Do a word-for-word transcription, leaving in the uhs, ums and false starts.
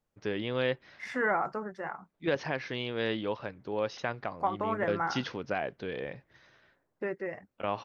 对，因为是啊，都是这样。粤菜是因为有很多香港广移民的基东人嘛，础在，对，对对，然